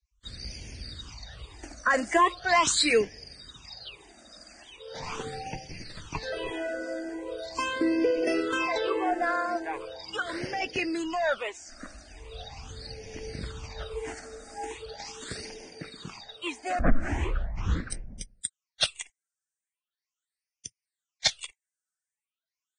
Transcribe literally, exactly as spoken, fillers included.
And God bless you. You're making me nervous. Is there...